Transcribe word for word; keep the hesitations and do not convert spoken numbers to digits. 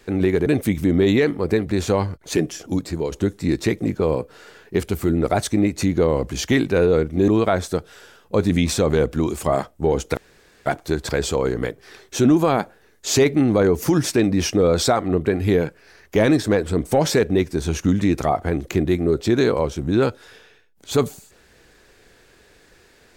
Den ligger der. Den fik vi med hjem, og den blev så sendt ud til vores dygtige teknikere, efterfølgende retsgenetikere og blev skilt ad og nedudrester, og det viste sig at være blod fra vores dræbte tres-årige mand. Så nu var sækken var jo fuldstændig snøret sammen om den her gerningsmand, som fortsat nægtede sig skyldig i drab. Han kendte ikke noget til det, og så videre. Så